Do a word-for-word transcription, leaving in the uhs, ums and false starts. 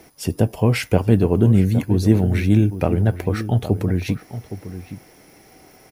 Cette approche permet de redonner vie aux évangiles par une approche anthropologique.